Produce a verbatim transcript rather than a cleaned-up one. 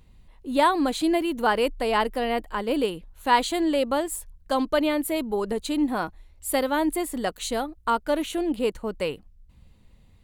या मशिनरीद्वारे तयार करण्यात आलेले फॅशन लेबल्स कंपन्यांचे बोधचिन्ह सर्वांचेच लक्ष आकर्षून घेत होते.